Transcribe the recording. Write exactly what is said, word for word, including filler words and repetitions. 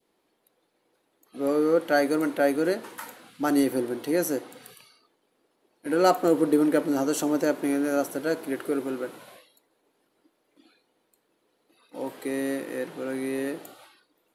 এভাবে ট্রাই করবেন, ট্রাই করে বানিয়ে ফেলবেন। ঠিক আছে, এটা হলো আপনার উপর ডিপেন্ড করে, আপনার হাতের সময়তে আপনি রাস্তাটা ক্রিয়েট করে ফেলবেন। ওকে, এরপরে গিয়ে